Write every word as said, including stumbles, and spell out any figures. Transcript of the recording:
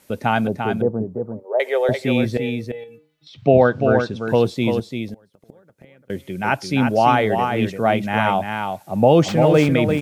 the time, the time, different, different regular, regular season, season, sport, sport versus, versus postseason. postseason. The Florida Panthers do not do seem not wired, wired, at least right, right now, now, emotionally, emotionally maybe